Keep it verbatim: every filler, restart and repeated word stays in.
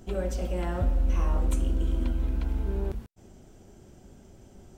You are checking out Pow T V.